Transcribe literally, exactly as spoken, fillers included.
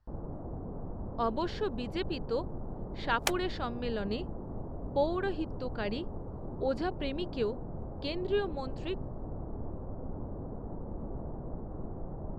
অবশ্য বিজেপি তো সাপুড়ে সম্মেলনে পৌরোহিত্যকারী ওঝাপ্রেমীকেও কেন্দ্রীয় মন্ত্রী